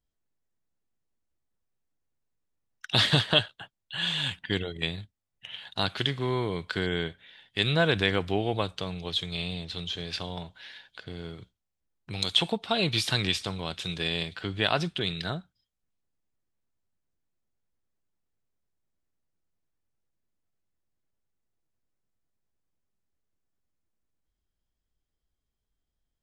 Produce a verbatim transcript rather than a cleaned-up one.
그러게. 아, 그리고 그 옛날에 내가 먹어봤던 거 중에 전주에서 그 뭔가 초코파이 비슷한 게 있었던 것 같은데 그게 아직도 있나?